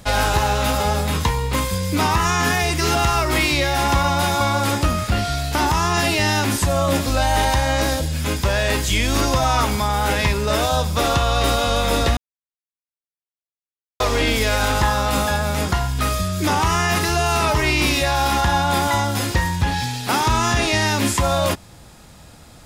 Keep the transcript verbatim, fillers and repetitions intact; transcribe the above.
My Gloria, I am so glad that you are my lover. Gloria, my Gloria, I am so